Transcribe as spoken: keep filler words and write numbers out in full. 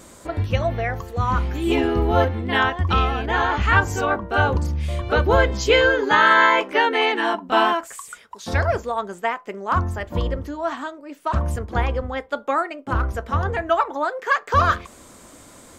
Kill their flock. You would not in a house or boat, but would you like them in a box? Well, sure, as long as that thing locks, I'd feed them to a hungry fox and plague them with the burning pox upon their normal uncut cost.